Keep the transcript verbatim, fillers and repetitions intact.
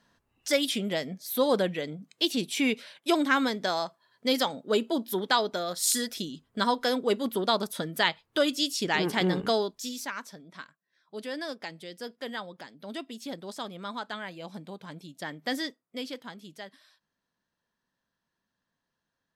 这一群人所有的人一起去用他们的那种微不足道的尸体，然后跟微不足道的存在堆积起来才能够击杀成塔。嗯嗯，我觉得那个感觉这更让我感动，就比起很多少年漫画当然也有很多团体战，但是那些团体战